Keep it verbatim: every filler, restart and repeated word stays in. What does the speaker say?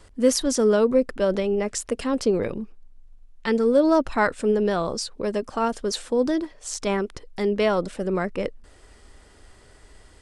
This was a low brick building next to the counting room, and a little apart from the mills, where the cloth was folded, stamped, and baled for the market.